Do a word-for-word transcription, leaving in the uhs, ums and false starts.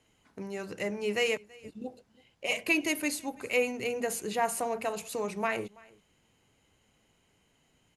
A minha, a minha ideia é que o Facebook, é, quem tem Facebook é- ainda já são aquelas pessoas mais